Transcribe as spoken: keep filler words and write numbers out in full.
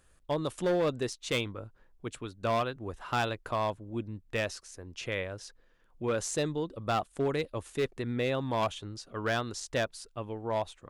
On the floor of this chamber, which was dotted with highly carved wooden desks and chairs, were assembled about forty or fifty male Martians around the steps of a rostrum.